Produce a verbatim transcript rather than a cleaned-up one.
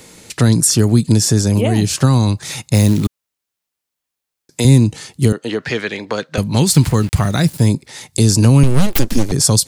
strengths, your weaknesses, and yeah. where you're strong, and in your your pivoting. But the most important part, I think, is knowing when to pivot. So